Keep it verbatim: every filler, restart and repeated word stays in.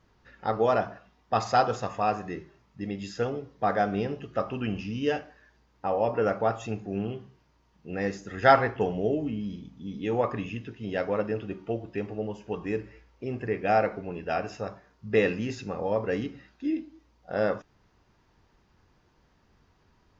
Agora, passado essa fase de, de medição, pagamento, está tudo em dia, a obra da quatrocentos e cinquenta e um, né, já retomou e, e eu acredito que agora, dentro de pouco tempo, vamos poder entregar à comunidade essa belíssima obra aí, que uh,